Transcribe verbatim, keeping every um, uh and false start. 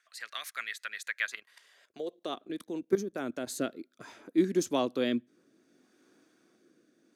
sieltä Afganistanista käsin. Mutta nyt kun pysytään tässä Yhdysvaltojen